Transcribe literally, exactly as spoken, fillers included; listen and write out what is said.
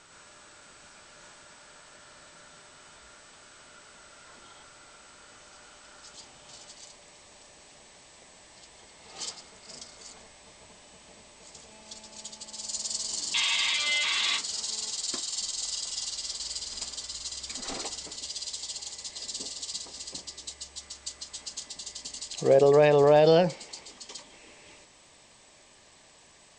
Rattle, rattle, rattle.